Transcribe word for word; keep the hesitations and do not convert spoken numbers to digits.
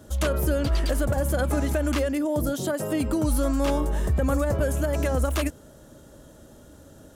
Stöpseln ist so besser für dich, wenn du dir in die Hose scheißt wie Gusemo. Denn mein Rap ist lecker, saftig.